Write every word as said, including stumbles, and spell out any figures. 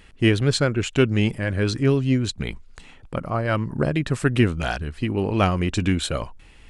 He has misunderstood me and has ill-used me, but I am ready to forgive that if he will allow me to do so.